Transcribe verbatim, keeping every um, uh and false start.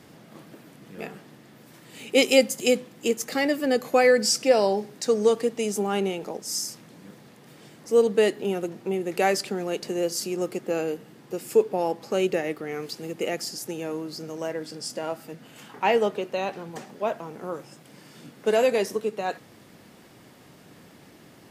Yeah. It, it, it, it's kind of an acquired skill to look at these line angles. It's a little bit, you know, the, maybe the guys can relate to this. You look at the, the football play diagrams, and they get the X's and the O's and the letters and stuff, and I look at that, and I'm like, what on earth? But other guys look at that